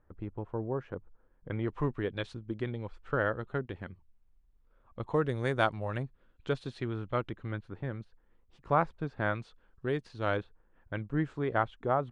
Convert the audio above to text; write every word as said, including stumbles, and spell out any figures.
the people for worship, and the appropriateness of beginning with prayer occurred to him. Accordingly, that morning, just as he was about to commence the hymns, he clasped his hands, raised his eyes, and briefly asked God's